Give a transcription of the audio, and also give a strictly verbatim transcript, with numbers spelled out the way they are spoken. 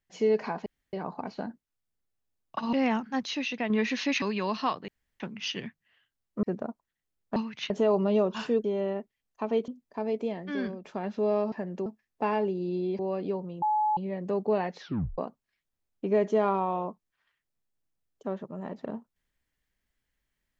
其实卡非非常划算。哦，对呀，那确实感觉是非常友好的城市。是的，哦，这而且我们有去啊，一些咖啡厅、咖啡店，嗯，就传说很多巴黎多有名名人都过来吃过，一个叫叫什么来着？